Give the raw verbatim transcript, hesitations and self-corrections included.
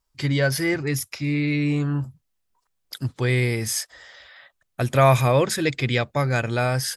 quería hacer es que, pues, al trabajador se le quería pagar las,